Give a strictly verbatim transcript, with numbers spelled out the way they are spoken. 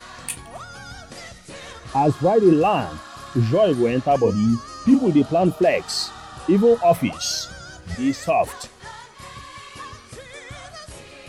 As Friday land, joy go enter body. People dey plan flex. Even office dey soft.